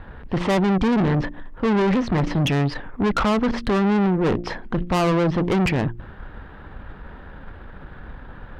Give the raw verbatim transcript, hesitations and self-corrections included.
The seven demons, who were his messengers, recall the storming woods, the followers of Indra.